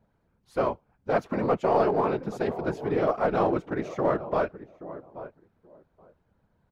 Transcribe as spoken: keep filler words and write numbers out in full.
So that's pretty much all I wanted to say for this video. I know it was pretty short, but